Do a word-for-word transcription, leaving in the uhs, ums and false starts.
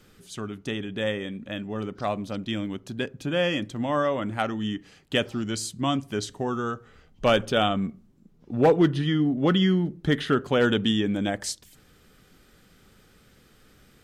sort of day to day, and, and what are the problems I'm dealing with today, today and tomorrow, and how do we get through this month, this quarter. But um, what would you, what do you picture Claire to be in the next